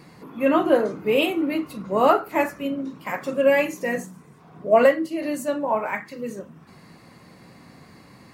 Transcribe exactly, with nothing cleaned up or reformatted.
You know, the way in which work has been categorized as volunteerism or activism